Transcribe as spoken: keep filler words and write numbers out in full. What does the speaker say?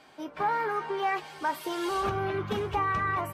Dipeluknya masih mungkinkah